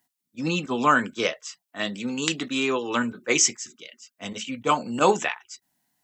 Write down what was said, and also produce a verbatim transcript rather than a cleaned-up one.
you need to learn Git, and you need to be able to learn the basics of Git. And if you don't know that,